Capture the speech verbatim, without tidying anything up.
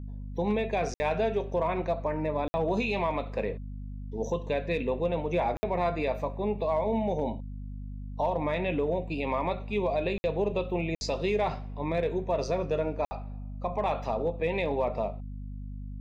तुम में का ज्यादा जो कुरान का पढ़ने वाला वही इमामत करे। तो वो खुद कहते लोगों ने मुझे आगे बढ़ा दिया, फकुन्त अउम्मुहुम, और मैंने लोगों की इमामत की, व अलैया बुर्दतुन ली सगीरा, और मेरे ऊपर जर्द रंग का कपड़ा था वो पहने हुआ था।